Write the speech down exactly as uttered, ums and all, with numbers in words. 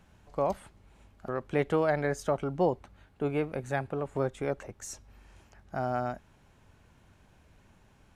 of Plato and Aristotle both to give example of virtue ethics. Uh,